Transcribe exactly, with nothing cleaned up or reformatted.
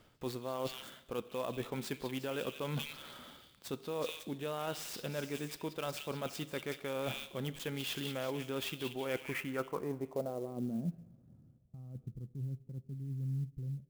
pozval proto, abychom si povídali o tom, co to udělá s energetickou transformací, tak jak o ní přemýšlíme už delší dobu, jak už ji jako i vykonáváme. A to pro tuhle strategii zemní plyn